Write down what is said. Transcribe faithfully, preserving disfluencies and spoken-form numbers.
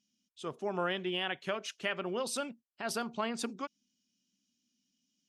So former Indiana coach Kevin Wilson has them playing some good